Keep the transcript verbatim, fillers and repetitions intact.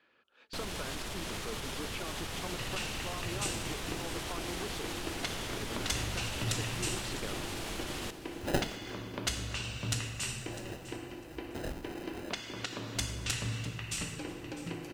Some fans even broke into a chant of Thomas Pratt's Barney Up before the final whistle. Just a few weeks ago.